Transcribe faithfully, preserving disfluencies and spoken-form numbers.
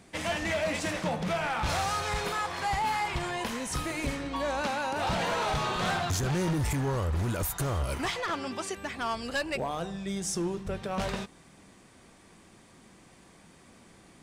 Annihilation Copain. جمال الحوار والأفكار. نحن عم ننبسط، نحن عم نغني. وعلي صوتك على